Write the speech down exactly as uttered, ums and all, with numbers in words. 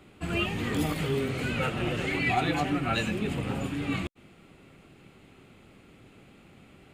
ನಾಳೆ ಮಾತ್ರ ನಾಳೆ ನನಗೆ